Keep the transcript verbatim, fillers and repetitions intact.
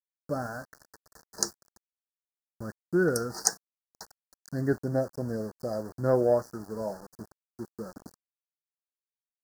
back like this and get the nuts on the other side with no washers at all. Just, just that.